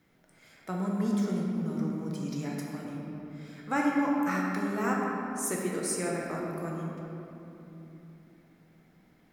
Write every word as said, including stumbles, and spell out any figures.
و ما میتونیم اونا رو مدیریت کنیم، ولی ما اغلب سفید و سیاه نگاه میکنیم.